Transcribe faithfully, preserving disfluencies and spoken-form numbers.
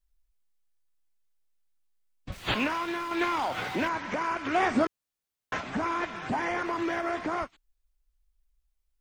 No, no, no. Not God bless America. God damn America.